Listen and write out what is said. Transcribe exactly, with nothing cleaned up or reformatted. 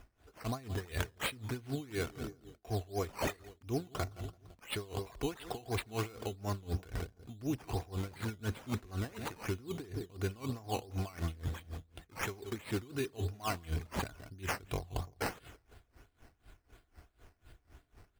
сама ідея, чи дивує когось думка, що хтось когось може обманути. Будь-кого на, на цій планеті, що люди один одного обманюють. Що, що люди обманюються, більше того.